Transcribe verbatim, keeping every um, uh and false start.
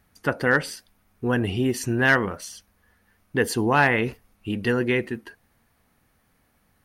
stutters when he's nervous. That's why he delegated